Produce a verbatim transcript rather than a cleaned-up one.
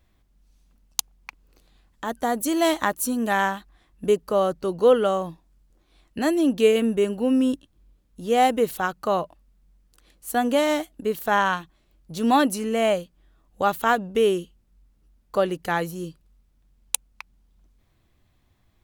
Atajile atinga beko togolo naningem begumi ye befako senge befa jumodile wafabe kolikawie.